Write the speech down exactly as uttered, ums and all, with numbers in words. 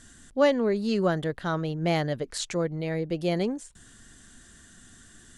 When were you undercome a man of extraordinary beginnings?